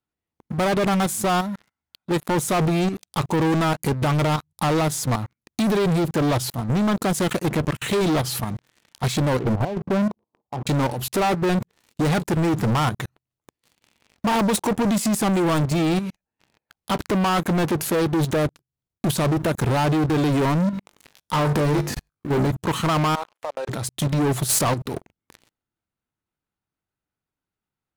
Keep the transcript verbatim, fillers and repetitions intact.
Berada nangasa, lefosabi, a corona, e dangra, alasma. Iedereen heeft er last van. Niemand kan zeggen, ik heb er geen last van. Als je nou in huis bent, als je nou op straat bent, je hebt ermee te maken. Maar boskopolitie Samiwanji heeft te maken met het feit dus dat Usabitak Radio de Leon altijd wil ik programma vanuit de studio voor Salto.